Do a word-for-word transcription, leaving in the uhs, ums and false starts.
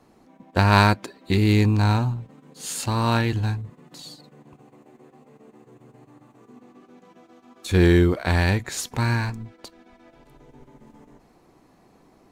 that inner silence to expand.